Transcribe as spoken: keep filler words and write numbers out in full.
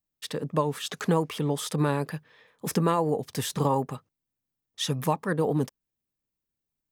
het bovenste knoopje los te maken of de mouwen op te stropen. Ze wapperde om het